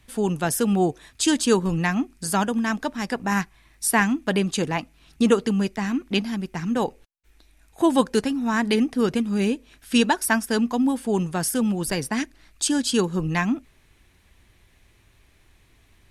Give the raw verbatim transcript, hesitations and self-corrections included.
phùn và sương mù, trưa chiều hưởng nắng, gió đông nam cấp hai, cấp ba, sáng và đêm trời lạnh, nhiệt độ từ mười tám đến hai mươi tám độ. Khu vực từ Thanh Hóa đến Thừa Thiên Huế, phía Bắc sáng sớm có mưa phùn và sương mù rải rác, trưa chiều hưởng nắng,